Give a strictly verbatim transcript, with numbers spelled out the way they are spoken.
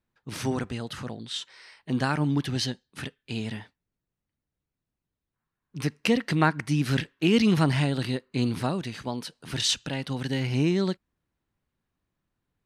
voorbeeld voor ons. En daarom moeten we ze vereren. De kerk maakt die verering van heiligen eenvoudig, want verspreid over de hele